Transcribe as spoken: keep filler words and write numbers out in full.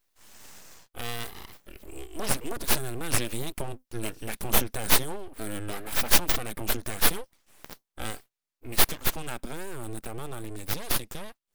Euh, moi, moi, personnellement, j'ai rien contre la, la consultation, euh, la, la façon de faire la consultation. Euh, mais ce, que, ce qu'on apprend, notamment dans les médias, c'est que